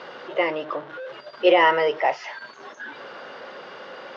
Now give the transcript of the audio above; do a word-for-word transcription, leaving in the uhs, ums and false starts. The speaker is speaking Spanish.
británico. Era ama de casa.